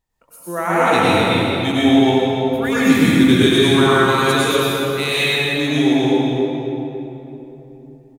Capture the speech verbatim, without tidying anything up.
Friday, we will preview the digital round matchup, and we will